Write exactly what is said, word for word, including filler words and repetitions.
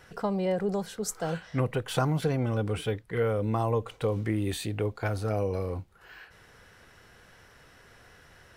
Kom je Rudolf Schuster. No tak samozrejme, lebo však málo kto by si dokázal